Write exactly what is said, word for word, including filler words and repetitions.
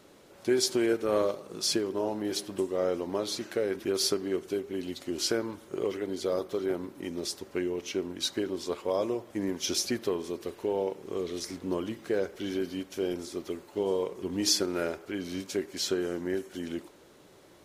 Dejstvo je, da se je v Novem mestu dogajalo marsikaj. Jaz se bi ob tej priliki vsem organizatorjem in nastopajočim iskreno zahvalil in jim čestitev za tako raznolike prireditve in za tako domiselne prireditve, ki so jo imeli priliko.